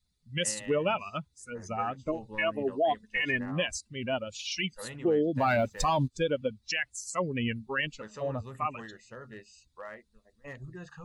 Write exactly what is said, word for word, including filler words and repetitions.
Miss Willella says I don't ever want any nest made out of sheep's so anyways, wool by a tomtit of the Jacksonian branch of ornithology. Looking for your service, right? Like, man, who does code?